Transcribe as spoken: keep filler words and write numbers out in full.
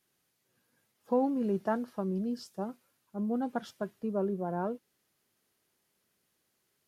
Fou militant feminista amb una perspectiva liberal.